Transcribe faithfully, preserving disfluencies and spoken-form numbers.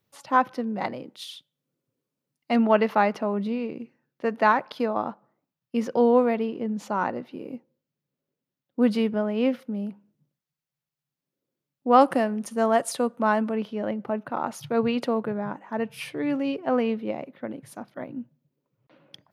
have to manage. And what if I told you that that cure is already inside of you? Would you believe me? Welcome to the Let's Talk Mind Body Healing podcast, where we talk about how to truly alleviate chronic suffering.